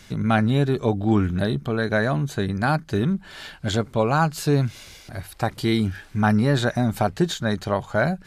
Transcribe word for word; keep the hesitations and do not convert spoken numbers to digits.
maniery ogólnej, polegającej na tym, że Polacy w takiej manierze emfatycznej trochę